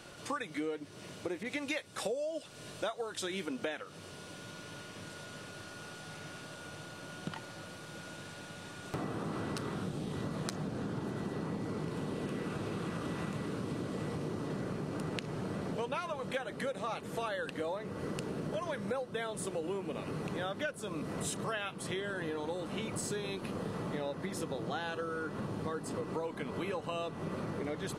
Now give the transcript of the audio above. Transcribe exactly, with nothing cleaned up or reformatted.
pretty good. But if you can get coal, that works even better. Well, now that we've got a good hot fire going, why don't we melt down some aluminum? You know, I've got some scraps here, you know, an old heat sink, you know, a piece of a ladder, parts of a broken wheel hub, you know, just